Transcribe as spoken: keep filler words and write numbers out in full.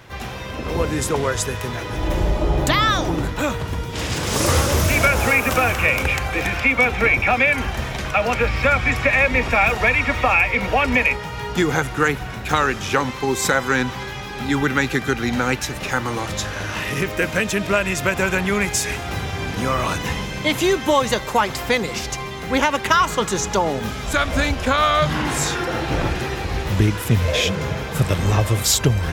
What is the worst that can happen? Down! Seabird three to Birdcage. This is Seabird three. Come in. I want a surface-to-air missile ready to fire in one minute. You have great courage, Jean-Paul Saverin. You would make a goodly knight of Camelot. If the pension plan is better than units, you're on. If you boys are quite finished, we have a castle to storm. Something comes! Big Finish, for the love of story.